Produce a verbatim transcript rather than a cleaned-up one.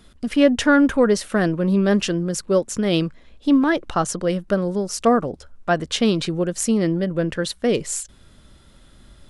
If he had turned toward his friend when he mentioned Miss Gwilt's name, he might possibly have been a little startled by the change he would have seen in Midwinter's face.